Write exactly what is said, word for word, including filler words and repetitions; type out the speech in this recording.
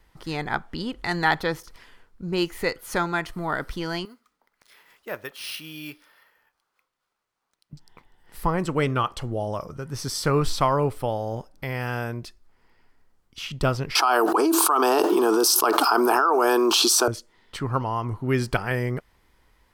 and upbeat, and that just makes it so much more appealing. Yeah, that she finds a way not to wallow, that this is so sorrowful, and she doesn't shy away from it. You know, this, like, I'm the heroine, she says to her mom, who is dying.